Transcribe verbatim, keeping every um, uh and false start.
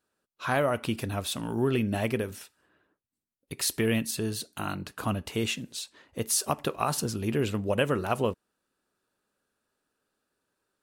hierarchy can have some really negative experiences and connotations. It's up to us as leaders at whatever level of